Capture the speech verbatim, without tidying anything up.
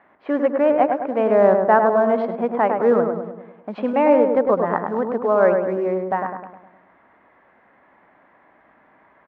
She was a great excavator of Babylonish and Hittite ruins, and she married a diplomat who went to glory three years back.